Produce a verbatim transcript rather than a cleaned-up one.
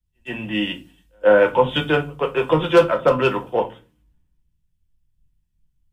in the uh, Constituent, Constituent Assembly report.